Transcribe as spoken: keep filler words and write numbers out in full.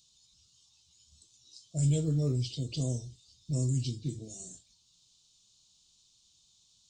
I never noticed how tall Norwegian people are.